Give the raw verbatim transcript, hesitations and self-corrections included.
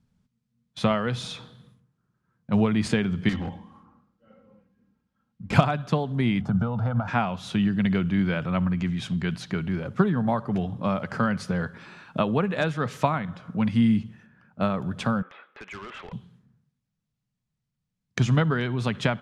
Cyrus. And what did he say to the people? God told me to build him a house, so you're going to go do that, and I'm going to give you some goods to go do that. Pretty remarkable uh, occurrence there. Uh, what did Ezra find when he uh, returned to Jerusalem? Because remember, it was like chapter